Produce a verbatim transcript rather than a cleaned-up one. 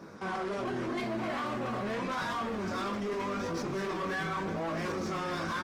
I love you. The name of my album is I'm Yours. It's available now on Amazon.